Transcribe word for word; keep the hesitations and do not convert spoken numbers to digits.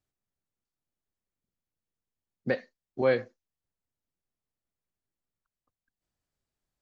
Mais ouais,